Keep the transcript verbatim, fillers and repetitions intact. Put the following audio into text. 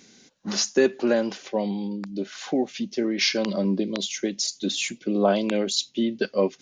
The step length from the fourth iteration on demonstrates the superliner speed of